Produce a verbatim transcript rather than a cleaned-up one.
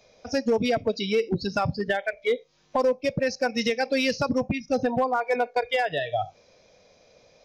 से जो भी आपको चाहिए उस हिसाब से जा करके और ओके प्रेस कर दीजिएगा तो ये सब रुपीस का सिंबल आगे लग करके आ जाएगा।